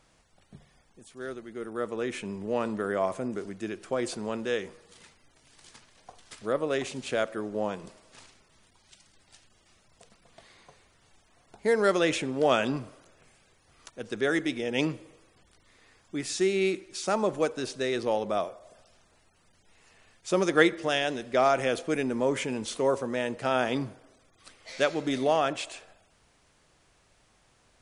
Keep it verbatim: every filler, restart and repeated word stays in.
It's rare that we go to Revelation one very often, but we did it twice in one day. Revelation chapter one. Here in Revelation one, at the very beginning, we see some of what this day is all about. Some of the great plan that God has put into motion and store for mankind that will be launched